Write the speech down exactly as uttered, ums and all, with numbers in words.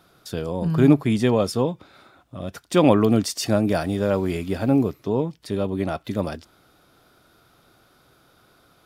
했어요. 음. 그래놓고 이제 와서 어, 특정 언론을 지칭한 게 아니다라고 얘기하는 것도 제가 보기에는 앞뒤가 맞.